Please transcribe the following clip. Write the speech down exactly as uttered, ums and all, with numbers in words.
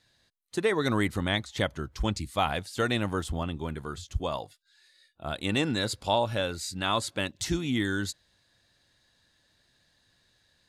Today we're going to read from Acts chapter twenty-five, starting in verse one and going to verse twelve. Uh, and in this, Paul has now spent two years